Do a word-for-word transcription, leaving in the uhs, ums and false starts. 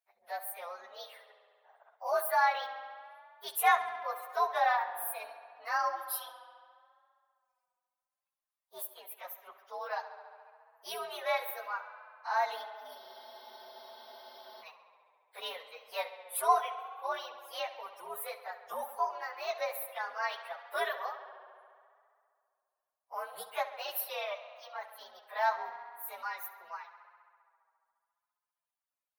da se od njih ozari i čak od toga se nauči. Istinska struktura i univerzuma, ali i prirode, jer čovjek kojim je oduzeta duhovna nebeska majka prvo, on nikad neće imati ni pravu zemaljsku majku.